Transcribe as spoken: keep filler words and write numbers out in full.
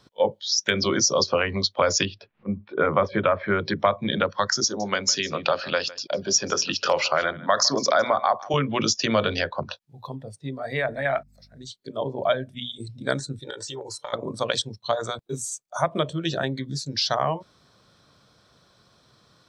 ob es denn so ist aus Verrechnungspreissicht und äh, was wir da für Debatten in der Praxis im Moment sehen und da vielleicht ein bisschen das Licht drauf scheinen. Magst du uns einmal abholen, wo das Thema denn herkommt? Wo kommt das Thema her? Naja, wahrscheinlich genauso alt wie die ganzen Finanzierungsfragen und Verrechnungspreise. Es hat natürlich einen gewissen Charme.